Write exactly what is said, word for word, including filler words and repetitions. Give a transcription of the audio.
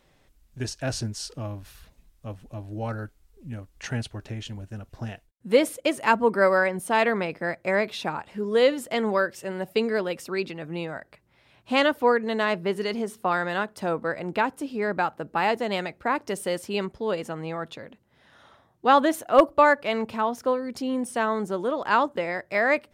this essence of, of, of water, you know, transportation within a plant. This is apple grower and cider maker Eric Schott, who lives and works in the Finger Lakes region of New York. Hannah Forden and I visited his farm in October and got to hear about the biodynamic practices he employs on the orchard. While this oak bark and cow skull routine sounds a little out there, Eric